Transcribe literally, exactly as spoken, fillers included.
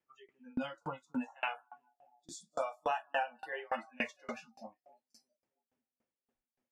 project, and then another twenty-two and a half, just uh, flatten out and carry on to the next junction point.